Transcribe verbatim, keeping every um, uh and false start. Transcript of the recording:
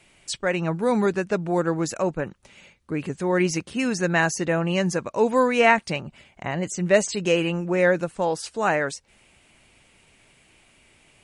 spreading a rumor that the border was open. Greek authorities accuse the Macedonians of overreacting, and it's investigating where the false flyers